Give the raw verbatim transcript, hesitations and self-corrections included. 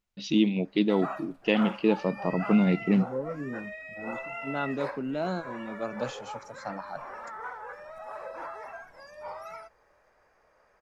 نسيم وكده وبتعمل كده، فانت ربنا هيكرمك. بقول لك انا شفت النعم ده كلها وما برضاش اشوف على حد.